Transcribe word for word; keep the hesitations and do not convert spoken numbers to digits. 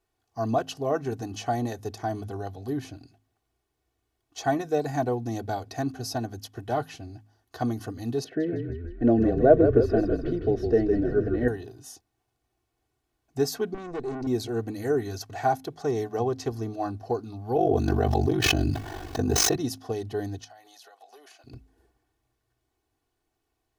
are much larger than China at the time of the revolution. China then had only about ten percent of its production coming from industry and only eleven percent of the people staying in the urban areas. This would mean that India's urban areas would have to play a relatively more important role in the revolution than the cities played during the Chinese Revolution.